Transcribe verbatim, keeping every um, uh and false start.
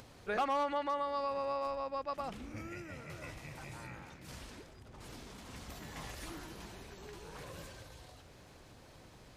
Vamos, vamos, vamos, vamos, vamos, vamos, vamos.